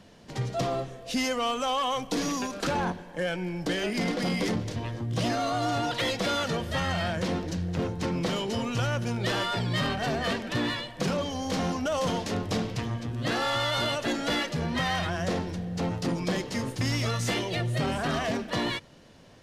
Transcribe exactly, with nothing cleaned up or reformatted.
Here along to cry, and baby, you ain't gonna find no loving like mine. No, no, loving like mine will make you feel so fine.